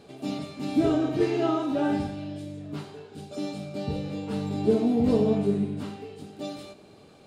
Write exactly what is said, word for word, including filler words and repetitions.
Gonna be alright. Don't worry.